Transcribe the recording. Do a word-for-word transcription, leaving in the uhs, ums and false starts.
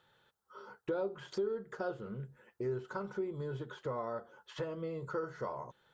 Doug's third cousin is country music star Sammy Kershaw.